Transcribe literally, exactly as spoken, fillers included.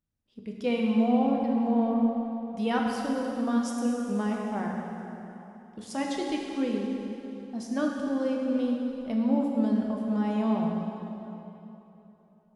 He became more and more the absolute master of my heart, to such a degree as not to leave me a movement of my own.